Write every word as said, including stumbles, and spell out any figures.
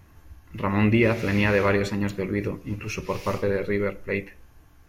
Ramón Díaz venía de varios años de olvido, incluso por parte de River Plate.